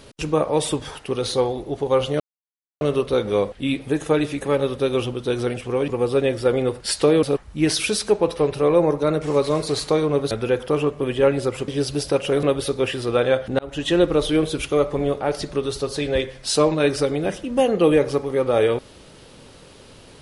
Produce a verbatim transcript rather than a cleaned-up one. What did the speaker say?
liczba osób, które są upoważnione do tego i wykwalifikowane do tego, żeby ten egzamin prowadzić, prowadzenie egzaminów stoją, jest wszystko pod kontrolą, organy prowadzące stoją na wysokości, dyrektorzy odpowiedzialni za przepisy jest wystarczająco na wysokości zadania. Nauczyciele pracujący w szkołach pomimo akcji protestacyjnej są na egzaminach i będą, jak zapowiadają.